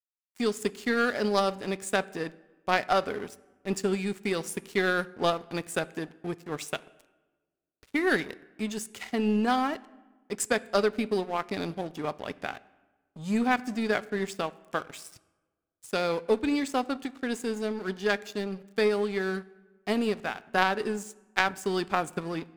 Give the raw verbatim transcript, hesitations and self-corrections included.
Feel secure and loved and accepted by others until you feel secure, loved, and accepted with yourself. Period. You just cannot expect other people to walk in and hold you up like that. You have to do that for yourself first. So opening yourself up to criticism, rejection, failure, any of that, that is absolutely positively